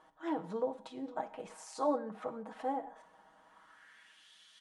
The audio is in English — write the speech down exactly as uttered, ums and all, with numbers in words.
I have loved you like a son from the first.